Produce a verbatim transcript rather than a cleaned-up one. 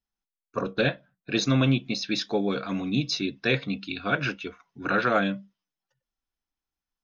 Проте, різноманітність військової амуніції, техніки і гаджетів вражає.